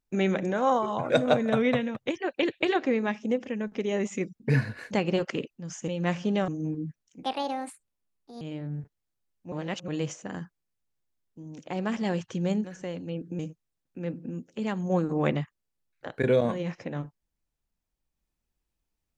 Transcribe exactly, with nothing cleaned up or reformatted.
Me ima- no, no, en la hoguera no. Es lo, es, es lo que me imaginé, pero no quería decir. Ya creo que, no sé, me imagino mm, guerreros, eh, buena nobleza. Mm, Además, la vestimenta, no sé, me, me- me- m- era muy buena. No, no Pero, digas que no.